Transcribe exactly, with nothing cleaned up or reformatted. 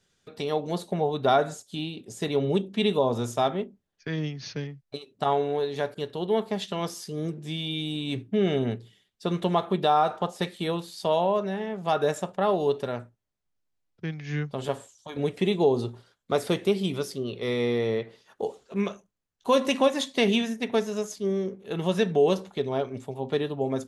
tem algumas comorbidades que seriam muito perigosas, sabe? Sim, sim. Então, ele já tinha toda uma questão assim de, hum, se eu não tomar cuidado, pode ser que eu só, né, vá dessa para outra. Entendi. Então já foi muito perigoso. Mas foi terrível, assim. É... o- ma- co- Tem coisas terríveis e tem coisas assim. Eu não vou dizer boas, porque não é, não foi um período bom, mas